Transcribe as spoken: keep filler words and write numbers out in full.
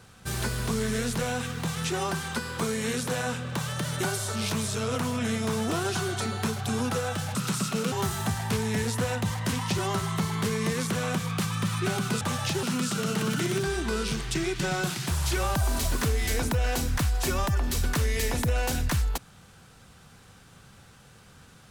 Поезда, чё, поезда, я сажусь за руль и увожу тебя туда. Поезда, ты чё, поезда, я сажусь за руль и увожу тебя. Чё, поезда, чё, поезда.